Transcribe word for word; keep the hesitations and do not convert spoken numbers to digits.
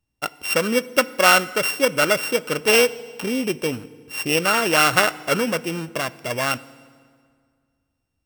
संयुक्तप्रान्तस्य दलस्य कृते क्रीडितुं सेनायाः अनुमतिं प्राप्तवान्।